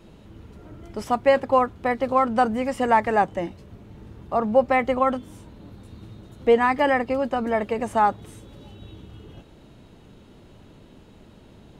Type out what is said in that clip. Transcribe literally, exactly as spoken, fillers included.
तो सफ़ेद coat petticoat दर्जी के सिला के लाते हैं और वो पेटीकोट पहना के लड़के को तब लड़के के साथ